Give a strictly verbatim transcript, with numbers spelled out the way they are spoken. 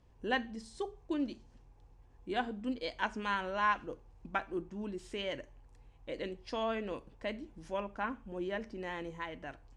laddi sukkundi yahdun e asman laaɓɗo baɗɗo duuli seeɗa eɗen coyno kadi volcan mo yaltinani haydara